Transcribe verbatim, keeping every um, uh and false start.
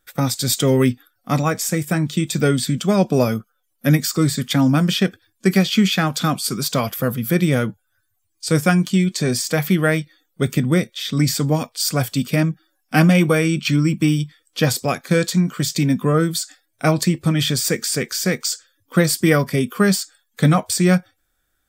Faster story, I'd like to say thank you to those who dwell below, an exclusive channel membership that gets you shout-outs at the start of every video. So thank you to Steffi Ray, Wicked Witch, Lisa Watts, Lefty Kim, M A Wade, Julie B, Jess Black Curtain, Christina Groves, L T Punisher six six six, Chris B L K Chris, Canopsia,